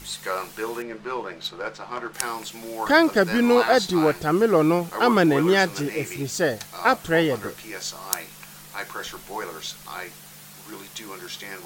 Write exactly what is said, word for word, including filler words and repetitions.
Kanka bino adi watermelon no ama nani agye efiri se aprɛ yɛ de. High pressure boilers. I really do understand